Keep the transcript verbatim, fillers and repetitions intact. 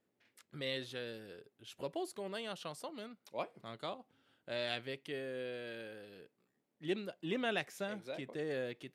Mais je, je propose qu'on aille en chanson, man. Ouais. Encore. Euh, avec euh, l'hymne, l'hymne à l'accent exact, qui, ouais. était, euh, qui était